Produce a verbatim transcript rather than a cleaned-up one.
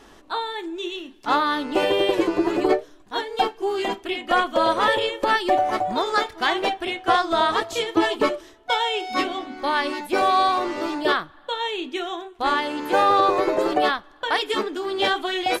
Они, они ликуют, они куют, приговаривают, молотками приколачивают. Пойдем, пойдем, Дуня, пойдем, пойдем, Дуня, пойдем, Дуня, в лес.